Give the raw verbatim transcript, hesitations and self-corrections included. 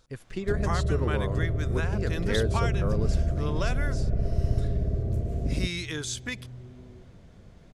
If Peter had stood alone, might agree with would that. he have In dared this part so perilous of the letter, he is speaking.